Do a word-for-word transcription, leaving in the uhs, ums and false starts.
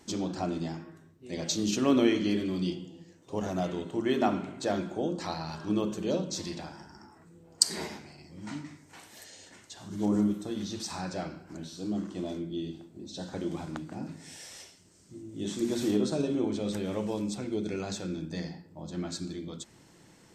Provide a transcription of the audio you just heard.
지 못하느냐. 내가 진실로 너에게 이르노니 돌 하나도 돌 위에 남지 않고 다 무너뜨려지리라. 아멘. 자, 우리가 오늘부터 이십사 장 말씀 함께 나누기 시작하려고 합니다. 예수님께서 예루살렘에 오셔서 여러 번 설교들을 하셨는데 어제 말씀드린 것처럼